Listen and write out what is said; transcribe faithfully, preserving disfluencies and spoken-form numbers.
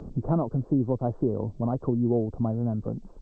You cannot conceive what I feel when I call you all to my remembrance.